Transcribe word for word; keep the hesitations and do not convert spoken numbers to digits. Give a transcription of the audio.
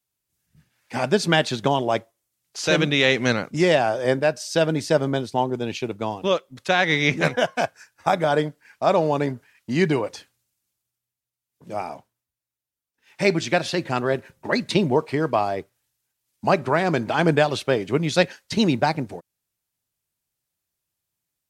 God, this match has gone like seventy-eight seven, minutes. Yeah, and that's seventy-seven minutes longer than it should have gone. Look, tag again. I got him. I don't want him. You do it. Wow. Hey, but you got to say, Conrad, great teamwork here by Mike Graham and Diamond Dallas Page. Wouldn't you say? Teaming back and forth.